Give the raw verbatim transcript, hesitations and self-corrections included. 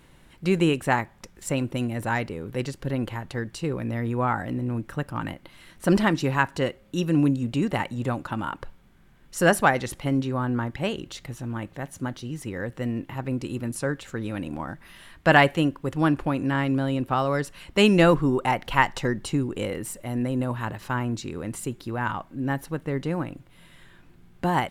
do the exact same thing as I do. They just put in cat turd too, and there you are. And then we click on it. Sometimes you have to, even when you do that, you don't come up. So that's why I just pinned you on my page, because I'm like, that's much easier than having to even search for you anymore. But I think with one point nine million followers, they know who at cat turd two is, and they know how to find you and seek you out. And that's what they're doing. But